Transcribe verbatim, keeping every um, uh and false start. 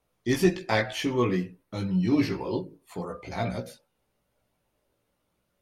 Is it actually unusual for a planet?